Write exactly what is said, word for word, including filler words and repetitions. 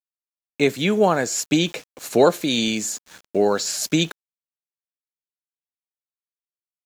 if you want to speak for fees or speak